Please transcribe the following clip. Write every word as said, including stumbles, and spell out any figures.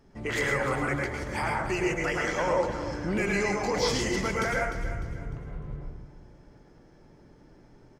غير انك حابين يطيحوك من اليوم كل شيء يتبدل.